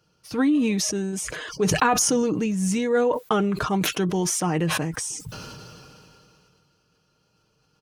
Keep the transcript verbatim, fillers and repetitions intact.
three uses with absolutely zero uncomfortable side effects.